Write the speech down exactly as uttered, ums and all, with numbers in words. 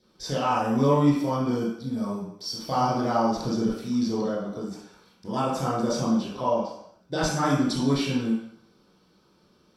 say, all right, we'll refund the, you know, five hundred dollars because of the fees or whatever, because a lot of times that's how much it costs. That's not even tuition